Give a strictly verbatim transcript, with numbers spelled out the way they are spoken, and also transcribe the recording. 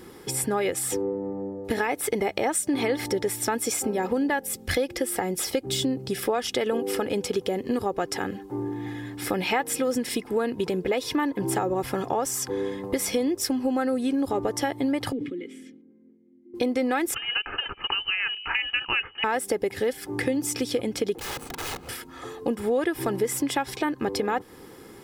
nichts Neues. Bereits in der ersten Hälfte des zwanzigsten Jahrhunderts prägte Science Fiction die Vorstellung von intelligenten Robotern. Von herzlosen Figuren wie dem Blechmann im Zauberer von Oz bis hin zum humanoiden Roboter in Metropolis. In den neunziger Jahren ist der Begriff künstliche Intelligenz und wurde von Wissenschaftlern, Mathematikern